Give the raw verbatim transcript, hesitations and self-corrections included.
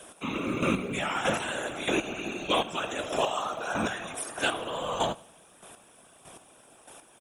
بعذاب وقد خاب من افترى